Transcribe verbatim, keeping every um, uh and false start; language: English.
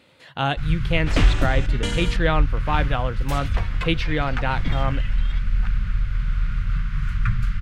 Uh, you can subscribe to the Patreon for five dollars a month, patreon dot com